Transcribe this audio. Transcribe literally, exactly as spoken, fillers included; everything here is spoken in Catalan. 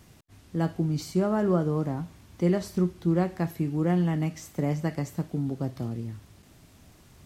La Comissió Avaluadora té l'estructura que figura en l'annex tres d'aquesta convocatòria.